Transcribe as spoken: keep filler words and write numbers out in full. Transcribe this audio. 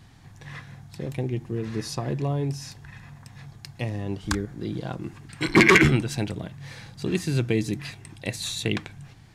So I can get rid of the sidelines, and here the um, the center line. So this is a basic S shape